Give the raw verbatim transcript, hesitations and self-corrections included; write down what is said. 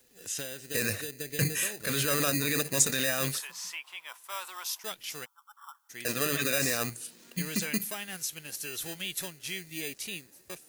serve the, the, the game is over. كانش بعمل عندنا كده في مصر ليه يا عم؟ Your own finance ministers will meet on June the eighteenth.